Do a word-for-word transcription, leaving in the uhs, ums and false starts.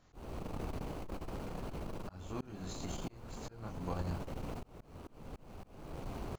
а зори за стихи сцена в бане